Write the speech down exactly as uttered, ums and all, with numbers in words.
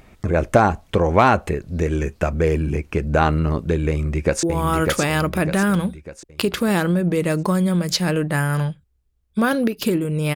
In realtà trovate delle tabelle che danno delle indicazioni. War twer padano, che twer me beda gonya machalo dano. Man bi kelunia.